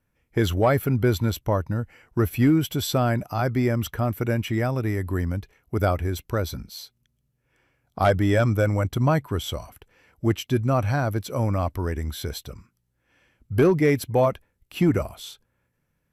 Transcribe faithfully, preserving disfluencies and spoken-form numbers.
His wife and business partner refused to sign I B M's confidentiality agreement without his presence. I B M then went to Microsoft, which did not have its own operating system. Bill Gates bought Kudos,